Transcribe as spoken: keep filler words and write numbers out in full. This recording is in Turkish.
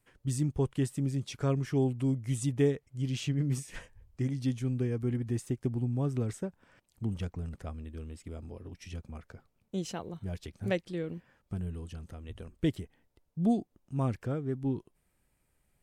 bizim podcast'imizin çıkarmış olduğu güzide girişimimiz Delice Cunda'ya böyle bir destekte bulunmazlarsa bulunacaklarını tahmin ediyorum Ezgi, ben bu arada uçacak marka. İnşallah. Gerçekten. Bekliyorum. Ben öyle olacağını tahmin ediyorum. Peki bu marka ve bu